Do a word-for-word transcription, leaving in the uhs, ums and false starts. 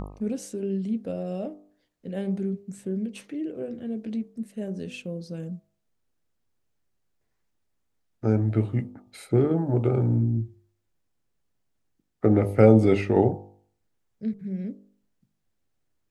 Würdest du lieber in einem berühmten Film mitspielen oder in einer beliebten Fernsehshow sein? Einen berühmten Film oder in einer Fernsehshow? Mhm.